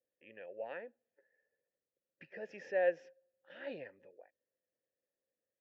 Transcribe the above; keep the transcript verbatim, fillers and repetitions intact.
You know why? Because he says, I am the way.